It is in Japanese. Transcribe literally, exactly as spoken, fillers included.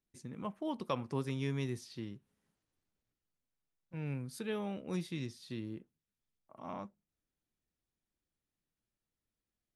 ですね。まあ、フォーとかも当然有名ですし、うん、それも美味しいですし、あ、